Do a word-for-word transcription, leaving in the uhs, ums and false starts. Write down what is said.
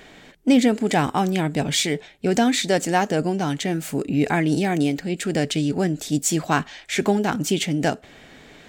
内政部长奥尼尔表示，由当时的吉拉德工党政府于二零一二年推出的这一问题计划是工党继承的，